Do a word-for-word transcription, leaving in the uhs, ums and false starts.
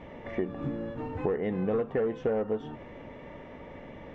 were in military service